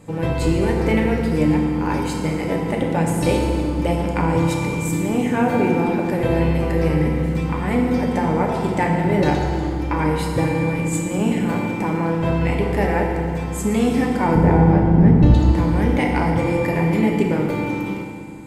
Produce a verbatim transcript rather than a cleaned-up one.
මම ජීවත් වෙනවා කියලා ආයුෂ් දැනගත්තට පස්සේ දැන් ආයුෂ්ට ස්නේහා විවාහ කරගන්න එක ගැන ආයෙම කතාවක් හිතන්න වෙලා. ආයුෂ් දන්නවා ස්නේහා තමන්ව මැරි කරත් ස්නේහා කවදාවත්ම තමන්ට ආදරය කරන්නේ නැති බව.